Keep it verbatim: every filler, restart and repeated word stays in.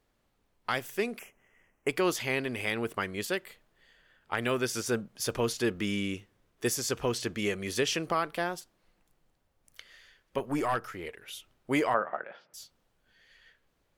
I think it goes hand in hand with my music. I know this is a, supposed to be this is supposed to be a musician podcast, but we are creators. We are artists.